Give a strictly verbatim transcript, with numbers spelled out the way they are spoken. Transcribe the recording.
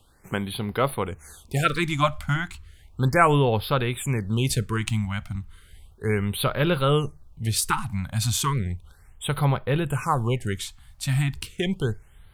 man ligesom gør for det. Det har et rigtig godt perk, men derudover så er det ikke sådan et meta-breaking weapon. Øhm, så allerede ved starten af sæsonen, så kommer alle, der har Redrix, til at have et kæmpe